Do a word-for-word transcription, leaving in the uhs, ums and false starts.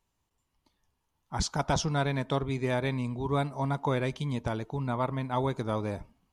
Askatasunaren etorbidearen inguruan honako eraikin eta leku nabarmen hauek daude.